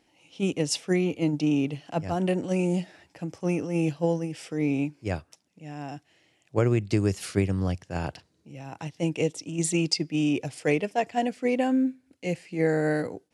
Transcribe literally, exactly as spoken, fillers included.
He is free indeed, abundantly, yeah. completely, wholly free. Yeah. Yeah. What do we do with freedom like that? Yeah, I think it's easy to be afraid of that kind of freedom if you're